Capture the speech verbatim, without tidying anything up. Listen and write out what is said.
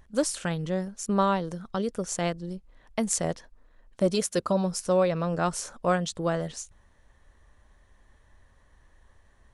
The stranger smiled a little sadly and said, "That is the common story among us orange dwellers."